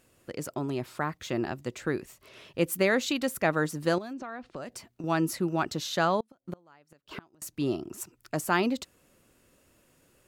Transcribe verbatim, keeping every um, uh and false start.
is only a fraction of the truth. It's there she discovers villains are afoot, ones who want to shelve the lives of countless beings. Assigned to